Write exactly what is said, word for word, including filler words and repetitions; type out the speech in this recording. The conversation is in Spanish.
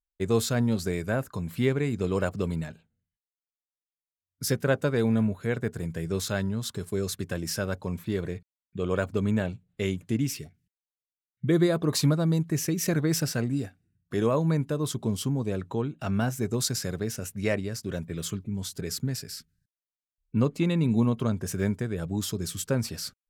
de dos años de edad con fiebre y dolor abdominal. Se trata de una mujer de treinta y dos años que fue hospitalizada con fiebre, dolor abdominal e ictericia. Bebe aproximadamente seis cervezas al día, pero ha aumentado su consumo de alcohol a más de doce cervezas diarias durante los últimos tres meses. No tiene ningún otro antecedente de abuso de sustancias.